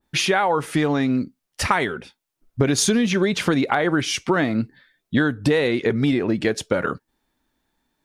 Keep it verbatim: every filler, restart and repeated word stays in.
shower feeling tired. But as soon as you reach for the Irish Spring, your day immediately gets better.